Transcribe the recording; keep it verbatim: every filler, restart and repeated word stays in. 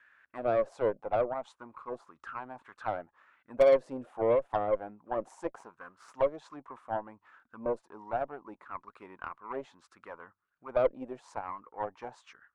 and I assert that I watched them closely time after time, and that I have seen four or five, and once six of them, sluggishly performing the most elaborately complicated operations together, without either sound or gesture.